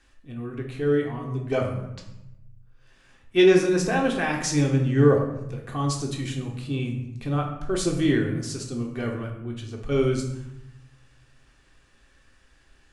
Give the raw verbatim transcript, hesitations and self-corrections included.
in order to carry on the government. It is an established axiom in Europe that a constitutional king cannot persevere in a system of government which is opposed